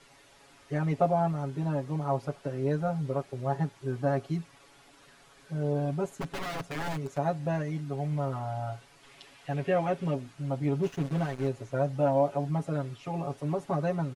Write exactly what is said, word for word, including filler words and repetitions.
يعني طبعا عندنا جمعة وسبت أجازة، ده رقم واحد ده أكيد. آه، بس طبعا ساعات ساعات بقى إيه اللي هم، يعني في أوقات ما ما بيرضوش يدونا أجازة ساعات بقى، أو أو مثلا الشغل، أصل المصنع دايما